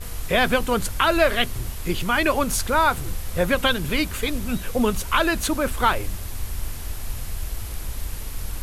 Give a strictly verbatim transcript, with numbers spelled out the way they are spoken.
Er wird uns alle retten. Ich meine uns Sklaven. Er wird einen Weg finden, um uns alle zu befreien.